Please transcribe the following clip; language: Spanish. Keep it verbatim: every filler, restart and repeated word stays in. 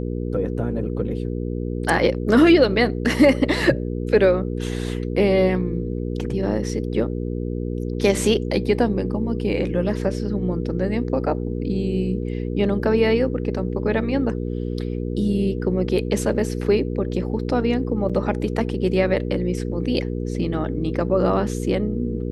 todavía estaba en el colegio. Ah, ya. No, yo también. Pero, eh, ¿qué te iba a decir yo? Que sí, yo también como que el Lola fue hace un montón de tiempo acá y yo nunca había ido porque tampoco era mi onda. Y como que esa vez fui porque justo habían como dos artistas que quería ver el mismo día. Si no, Nika pagaba cien